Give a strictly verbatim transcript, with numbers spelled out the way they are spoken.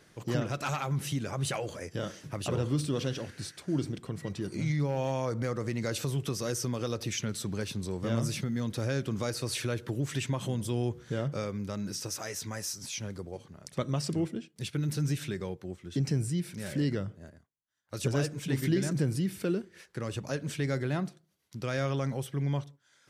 Auch cool. Ja. Hat, haben viele, habe ich auch, ey. Ja. Hab ich Aber auch. Da wirst du wahrscheinlich auch des Todes mit konfrontiert. Ne? Ja, mehr oder weniger. Ich versuche das Eis immer relativ schnell zu brechen. So. Wenn ja. man sich mit mir unterhält und weiß, was ich vielleicht beruflich mache und so, ja. ähm, dann ist das Eis meistens schnell gebrochen. Halt. Was machst du beruflich? Ich bin Intensivpfleger hauptberuflich. Intensivpfleger? Ja, ja. ja, ja. Also ich das heißt, Altenpflege du pflegst gelernt. Intensivfälle? Genau, ich habe Altenpfleger gelernt, drei Jahre lang Ausbildung gemacht